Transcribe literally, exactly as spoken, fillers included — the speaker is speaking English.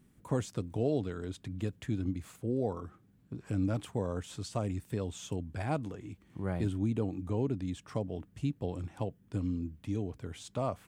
Of course, the goal there is to get to them before, and that's where our society fails so badly, right. is we don't go to these troubled people and help them deal with their stuff.